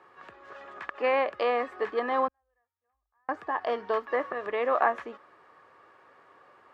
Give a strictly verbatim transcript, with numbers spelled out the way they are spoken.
que este tiene una duración hasta el dos de febrero, así